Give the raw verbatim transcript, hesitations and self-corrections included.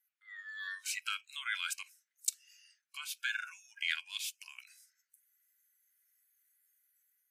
sitä norjalaista Kasper Ruudia vastaan.